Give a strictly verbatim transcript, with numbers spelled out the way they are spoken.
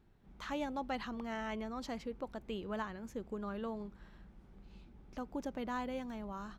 ถ้ายังต้องไปทำงานยังต้องใช้ชีวิตปกติเวลาอ่านหนังสือกูน้อยลงแล้วกูจะไปได้ได้ยังไงวะ